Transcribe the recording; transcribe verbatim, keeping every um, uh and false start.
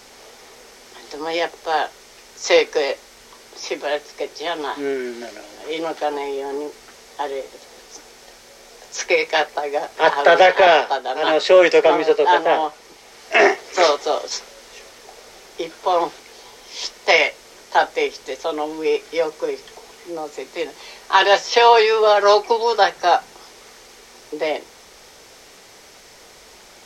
でもやっぱ聖句へ縛りつけちゃな、うん、なるほど。射抜かないようにあれつけ方があっただか、あの醤油とか味噌とかさ、そうそう一本して立てしてその上よく乗せて、あれ醤油は六分だかで